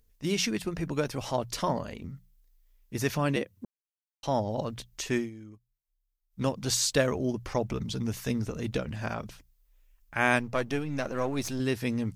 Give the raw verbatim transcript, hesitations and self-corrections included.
The issue is when people go through a hard time, is they find it hard to not just stare at all the problems and the things that they don't have. And by doing that, they're always living in